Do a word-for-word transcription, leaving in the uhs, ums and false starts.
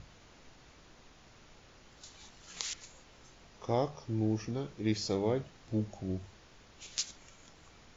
Как нужно рисовать букву?